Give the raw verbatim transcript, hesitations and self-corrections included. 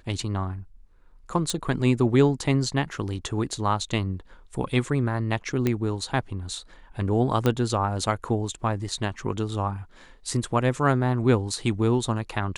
eighty-nine. Consequently, the will tends naturally to its last end, for every man naturally wills happiness, and all other desires are caused by this natural desire, since whatever a man wills, he wills on account